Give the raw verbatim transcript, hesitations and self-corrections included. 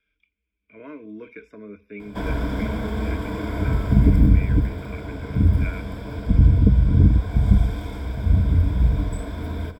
I want to look at some of the things that we may or may not have been doing in the past.